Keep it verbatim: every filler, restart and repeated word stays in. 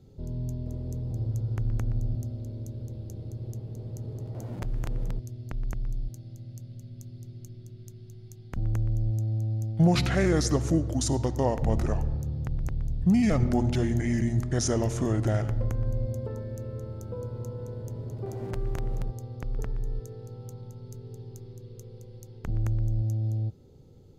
Most helyezd a fókuszod a talpadra. Milyen pontjain érintkezel a földdel?